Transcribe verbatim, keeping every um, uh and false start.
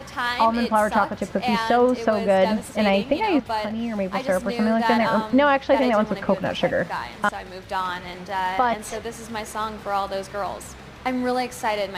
Time almond flour chocolate chip cookies, so so good. And I think you know, I used honey or maple syrup or something like that. that um, no, actually, I think that one's with coconut sugar. Guy, and so I moved on, and uh, but, and so this is my song for all those girls. I'm really excited. My